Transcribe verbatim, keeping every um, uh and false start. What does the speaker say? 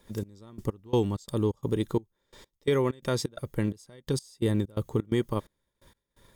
د نظام پر دوو مسالو خبرې کوو. تېره اونۍ تاسې د اپنډیسایټس یعنې د کولمې په